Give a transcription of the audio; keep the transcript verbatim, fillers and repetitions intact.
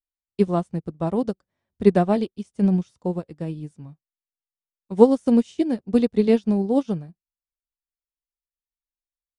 и властный подбородок придавали истинно мужского эгоизма. Волосы мужчины были прилежно уложены,